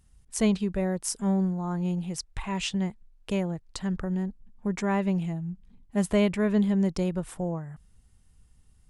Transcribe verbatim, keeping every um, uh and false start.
Saint Hubert's own longing, his passionate Gaelic temperament, were driving him, as they had driven him the day before.